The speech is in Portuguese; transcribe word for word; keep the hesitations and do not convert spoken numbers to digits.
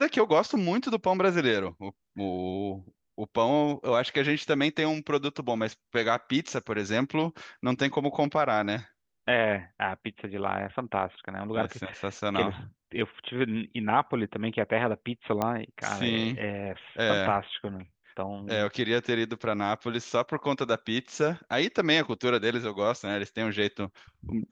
É que eu gosto muito do pão brasileiro. O, o, o pão, eu acho que a gente também tem um produto bom, mas pegar a pizza, por exemplo, não tem como comparar, né? É, a pizza de lá é fantástica, né? É um lugar É que, que eles. sensacional. Eu tive em Nápoles também, que é a terra da pizza lá, e, cara, Sim, é, é é. fantástico, né? É, Então, eu queria ter ido para Nápoles só por conta da pizza. Aí também a cultura deles eu gosto, né? Eles têm um jeito, um-